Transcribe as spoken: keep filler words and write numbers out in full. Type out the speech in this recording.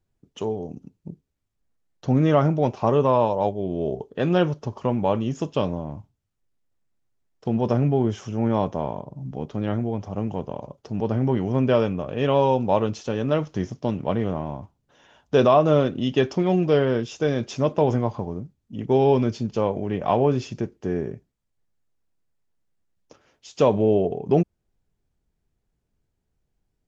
좀 돈이랑 행복은 다르다라고 옛날부터 그런 말이 있었잖아. 돈보다 행복이 중요하다. 뭐 돈이랑 행복은 다른 거다. 돈보다 행복이 우선돼야 된다. 이런 말은 진짜 옛날부터 있었던 말이구나. 근데 나는 이게 통용될 시대는 지났다고 생각하거든. 이거는 진짜 우리 아버지 시대 때 진짜 뭐 농,